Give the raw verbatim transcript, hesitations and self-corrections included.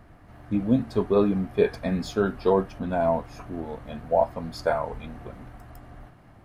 He went to William Pitt and Sir George Monoux School in Walthamstow, England.